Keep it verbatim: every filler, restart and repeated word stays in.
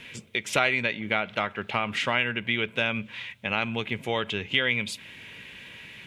exciting that you got Doctor Tom Schreiner to be with them, and I'm looking forward to hearing him